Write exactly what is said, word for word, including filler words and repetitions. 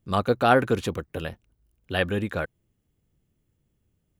म्हाका कार्ड करचें पडटलें, लायब्ररी कार्ड.